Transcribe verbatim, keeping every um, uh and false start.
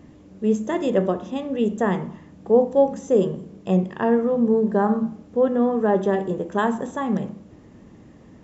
We studied about Henry Tan, Goh Poh Seng, and Arumugam Ponnu Rajah in the class assignment